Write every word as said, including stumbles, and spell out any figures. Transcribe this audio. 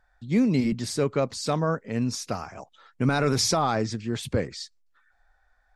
you need to soak up summer in style, no matter the size of your space.